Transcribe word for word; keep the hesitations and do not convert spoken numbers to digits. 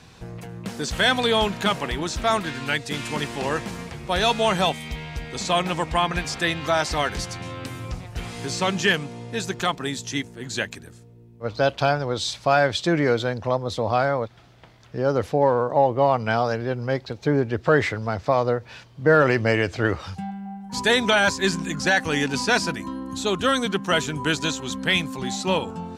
This family-owned company was founded in nineteen twenty-four by Elmore Helf, the son of a prominent stained glass artist. His son Jim is the company's chief executive. At that time, there was five studios in Columbus, Ohio. The other four are all gone now. They didn't make it through the Depression. My father barely made it through. Stained glass isn't exactly a necessity, so during the Depression, business was painfully slow.